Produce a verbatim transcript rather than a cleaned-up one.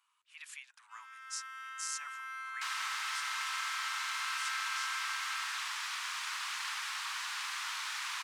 He defeated the Romans in several great battles.